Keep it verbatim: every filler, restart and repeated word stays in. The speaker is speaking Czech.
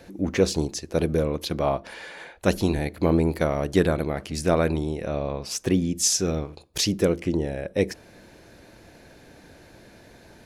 účastníci. Tady byl třeba tatínek, maminka, děda nebo nějaký vzdálený uh, strýc, uh, přítelkyně, ex.